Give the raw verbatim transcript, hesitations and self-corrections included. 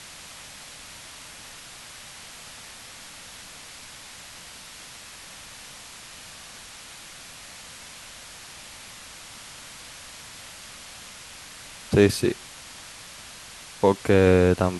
Sí, sí. Porque tampoco.